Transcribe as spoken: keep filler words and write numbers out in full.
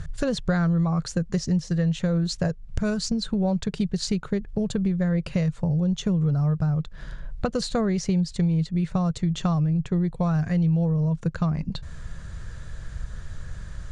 Phyllis Brown remarks that this incident shows that persons who want to keep a secret ought to be very careful when children are about, but the story seems to me to be far too charming to require any moral of the kind.